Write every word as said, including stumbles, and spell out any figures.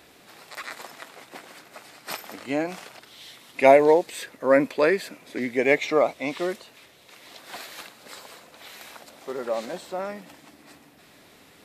Again, guy ropes are in place, so you get extra anchored. Put it on this side.